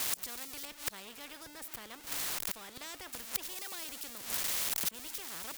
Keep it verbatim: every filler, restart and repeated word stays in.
റെസ്റ്റോറന്റിലെ കൈ കഴുകുന്ന സ്ഥലം വല്ലാതെ വൃത്തിഹീനമായിരിക്കുന്നു. എനിക്ക് അറപ്പ്